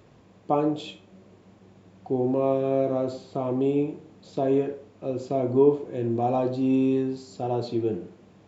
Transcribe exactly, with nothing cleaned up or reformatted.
Punch Coomaraswamy Syed Alsagoff and Balaji Sadasivan